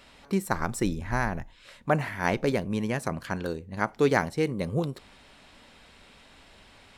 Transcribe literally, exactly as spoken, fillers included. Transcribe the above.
ที่สาม สี่ ห้านะมันหายไปอย่างมีนัยสำคัญเลยนะครับตัวอย่างเช่นอย่างหุ้น